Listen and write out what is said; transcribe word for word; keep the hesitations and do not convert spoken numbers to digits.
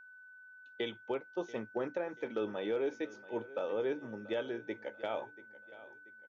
El puerto se encuentra entre los mayores exportadores mundiales de cacao.